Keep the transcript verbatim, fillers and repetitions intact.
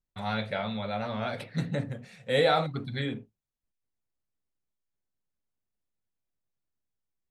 معاك يا عم ولا انا معاك؟ ايه يا عم كنت فين؟